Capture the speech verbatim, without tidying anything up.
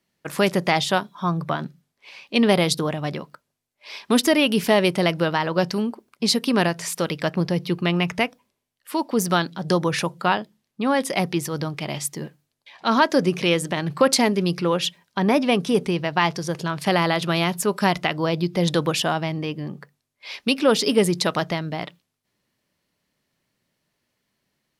Folytatása hangban. Én Veres Dóra vagyok. Most a régi felvételekből válogatunk, és a kimaradt sztorikat mutatjuk meg nektek, fókuszban a dobosokkal, nyolc epizódon keresztül. A hatodik részben Kocsándi Miklós, a negyvenkét éve változatlan felállásban játszó Kartágó együttes dobosa a vendégünk. Miklós igazi csapatember.